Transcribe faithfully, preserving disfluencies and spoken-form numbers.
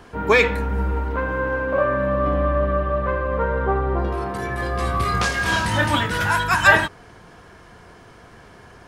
Quick! May pulis!